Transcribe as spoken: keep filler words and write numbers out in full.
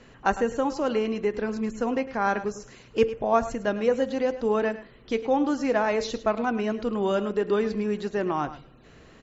A sessão solene de transmissão de cargos e posse da mesa diretora que conduzirá este Parlamento no ano de dois mil e dezenove.